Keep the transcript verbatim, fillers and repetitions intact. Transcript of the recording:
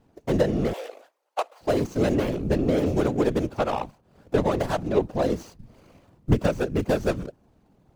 and a name, a place and a name. The name would have, would have been cut off. They're going to have no place because of, because of